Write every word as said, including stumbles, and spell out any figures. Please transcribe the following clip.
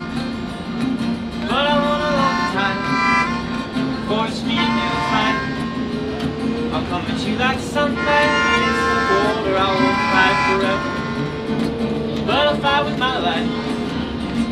But I want a long time force me a new time. I'll come at you like sunlight, it's cold, or I won't fight forever. But I'll fight with my life.